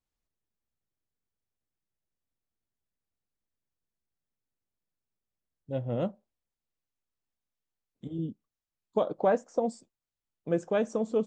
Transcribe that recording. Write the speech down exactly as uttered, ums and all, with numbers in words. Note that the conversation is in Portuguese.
Aham. E qua- quais que são, os- mas quais são os seus